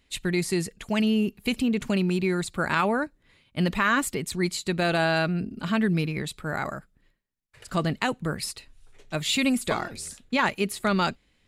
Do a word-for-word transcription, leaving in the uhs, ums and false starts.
She produces twenty, fifteen to twenty meteors per hour. In the past, it's reached about um, one hundred meteors per hour. It's called an outburst of shooting stars. Fun. Yeah, it's from a